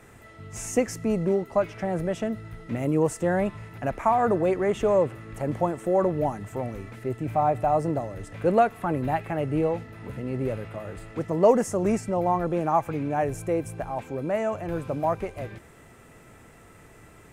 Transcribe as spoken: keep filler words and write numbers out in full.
Six-speed dual clutch transmission, manual steering, and a power to weight ratio of ten point four to one for only fifty-five thousand dollars. Good luck finding that kind of deal with any of the other cars. With the Lotus Elise no longer being offered in the United States, the Alfa Romeo enters the market at